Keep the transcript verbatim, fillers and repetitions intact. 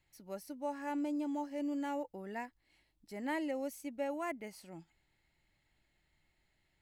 Subɔsubɔha menye mɔhenu na wo o la, dzena le wo si be woaɖe srɔ̃.